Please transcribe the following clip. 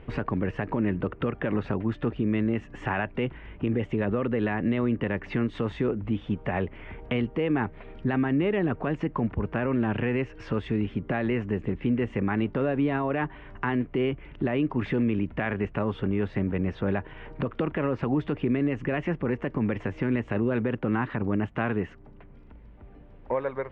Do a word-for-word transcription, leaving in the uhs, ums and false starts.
Vamos a conversar con el doctor Carlos Augusto Jiménez Zárate, investigador de la neointeracción sociodigital. El tema, la manera en la cual se comportaron las redes sociodigitales desde el fin de semana y todavía ahora ante la incursión militar de Estados Unidos en Venezuela. Doctor Carlos Augusto Jiménez, gracias por esta conversación. Les saluda Alberto Nájar. Buenas tardes. Hola Alberto,